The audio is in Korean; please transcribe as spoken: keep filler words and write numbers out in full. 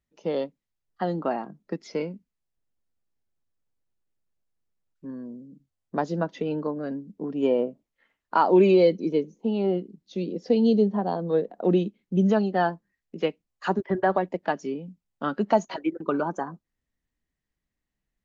이렇게 하는 거야. 그치? 음, 마지막 주인공은 우리의, 아, 우리의 이제 생일, 주, 생일인 사람을, 우리 민정이가 이제 가도 된다고 할 때까지, 어, 끝까지 달리는 걸로 하자.